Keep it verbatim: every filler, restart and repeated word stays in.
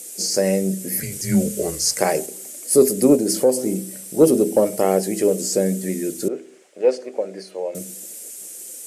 send video on Skype. So to do this, firstly, go to the contacts which you want to send video to. Just click on this one